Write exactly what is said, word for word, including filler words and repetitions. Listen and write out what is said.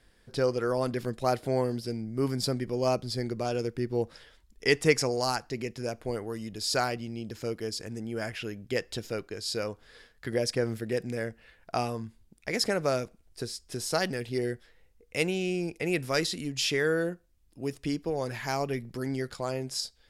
Till that are on different platforms and moving some people up and saying goodbye to other people. It takes a lot to get to that point where you decide you need to focus and then you actually get to focus. So congrats, Kevin, for getting there. Um, I guess kind of a, to, to side note here, any, any advice that you'd share with people on how to bring your clients